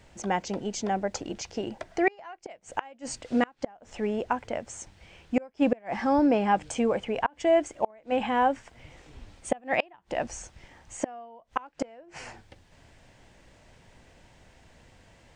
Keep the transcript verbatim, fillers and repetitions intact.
It's matching each number to each key. Three octaves. I just mapped out three octaves. Your keyboard at home may have two or three octaves, or it may have seven or eight octaves. So octave